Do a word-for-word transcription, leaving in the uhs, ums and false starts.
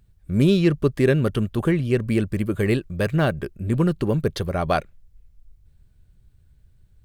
மீஈர்ப்புத்திறன் மற்றும் துகள் இயற்பியல் பிரிவுகளில் பெர்னார்டு நிபுணத்துவம் பெற்றவராவார்.